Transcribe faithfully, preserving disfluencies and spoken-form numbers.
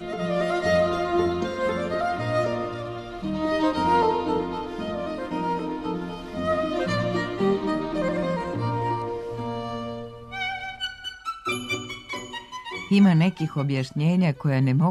Ima nekih objašnjenja koja ne mogu